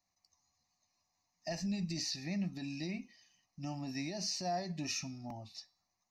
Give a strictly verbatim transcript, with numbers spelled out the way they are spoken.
Ad ten-id-isbin belli n umdyaz Saɛid Ucemmut.